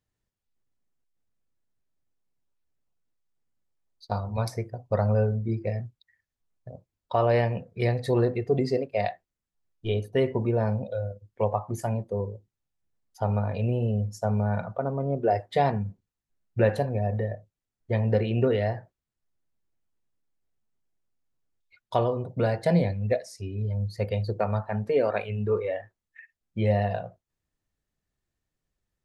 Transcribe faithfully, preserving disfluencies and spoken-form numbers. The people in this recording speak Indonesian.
Sama sih Kak, kurang lebih kan. Kalau yang yang sulit itu di sini kayak ya itu tadi aku bilang eh, kelopak pisang itu sama ini sama apa namanya belacan. Belacan nggak ada. Yang dari Indo ya. Kalau untuk belacan ya enggak sih. Yang saya yang suka makan tuh ya orang Indo ya. Ya